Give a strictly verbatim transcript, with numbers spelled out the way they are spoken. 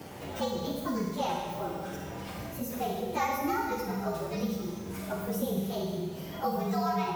Geen lid van een kerk bijvoorbeeld. Ze spreken thuis nauwelijks nog over religie, over zingeving, over normen.